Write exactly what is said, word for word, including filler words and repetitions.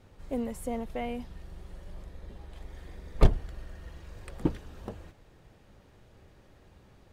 in the Santa Fe.